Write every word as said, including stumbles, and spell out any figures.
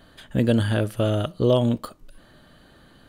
We're gonna have a long